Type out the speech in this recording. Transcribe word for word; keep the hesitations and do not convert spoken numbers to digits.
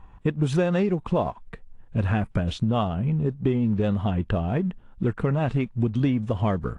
It was then eight o'clock. At half-past nine, it being then high tide, the Carnatic would leave the harbour.